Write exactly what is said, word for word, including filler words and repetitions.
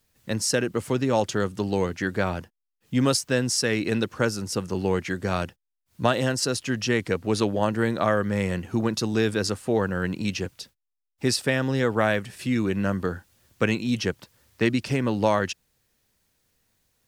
and set it before the altar of the Lord your God. You must then say in the presence of the Lord your God, My ancestor Jacob was a wandering Aramean who went to live as a foreigner in Egypt. His family arrived few in number, but in Egypt they became a large